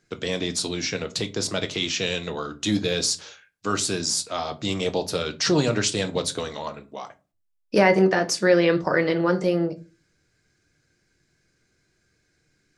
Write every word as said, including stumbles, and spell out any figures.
the Band-Aid solution of take this medication or do this versus uh, being able to truly understand what's going on and why. Yeah, I think that's really important. And one thing